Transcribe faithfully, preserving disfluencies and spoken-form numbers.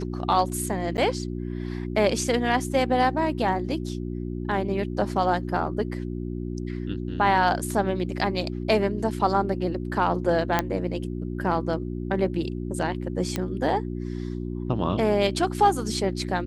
altı senedir. Ee, işte üniversiteye beraber geldik. Aynı yurtta falan kaldık. Hı hı. Bayağı samimiydik. Hani evimde falan da gelip kaldı. Ben de evine gidip kaldım. Öyle bir kız arkadaşımdı. Tamam. Ee, çok fazla dışarı çıkan